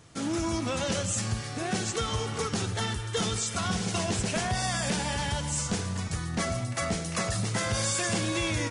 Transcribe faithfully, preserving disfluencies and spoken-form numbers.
Rumors, there's no good but that don't stop those cats.